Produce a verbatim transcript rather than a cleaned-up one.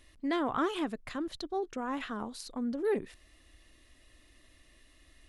Now I have a comfortable dry house on the roof.